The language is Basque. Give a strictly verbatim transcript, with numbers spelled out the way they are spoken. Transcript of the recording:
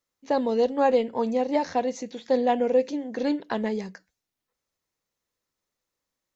Ekintza modernoaren oinarriak jarri zituzten lan horrekin Grimm anaiak.